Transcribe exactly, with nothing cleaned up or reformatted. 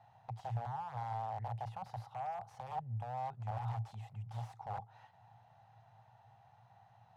Effectivement, euh, la question, ce sera celle de, du narratif, du discours.